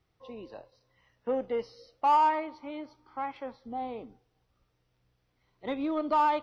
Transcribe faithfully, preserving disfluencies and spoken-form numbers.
Jesus, who despise his precious name. And if you and I